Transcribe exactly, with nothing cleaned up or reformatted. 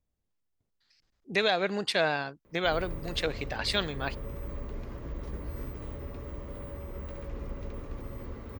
Debe haber mucha, debe haber mucha vegetación, me imagino.